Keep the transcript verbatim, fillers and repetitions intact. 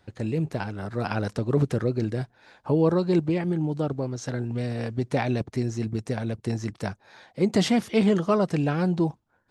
كلمت على الر- على تجربة الراجل ده. هو الراجل بيعمل مضاربة مثلا، ما بتعلى بتنزل، بتعلى بتنزل بتاع. انت شايف ايه الغلط اللي عنده